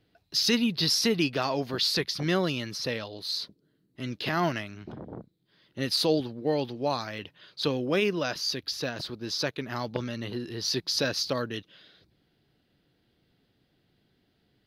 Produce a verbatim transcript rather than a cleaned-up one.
City to City got over six million sales and counting, and it sold worldwide, so way less success with his second album, and his, his success started